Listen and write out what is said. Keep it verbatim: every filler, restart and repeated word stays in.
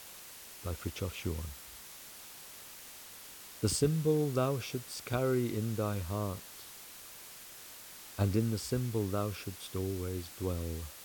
by Fridtjof Schumann. The symbol thou shouldst carry in thy heart, and in the symbol thou shouldst always dwell.